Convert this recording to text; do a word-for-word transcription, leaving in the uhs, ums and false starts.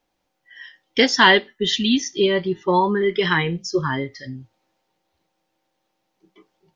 Deshalb beschließt er, die Formel geheim zu halten.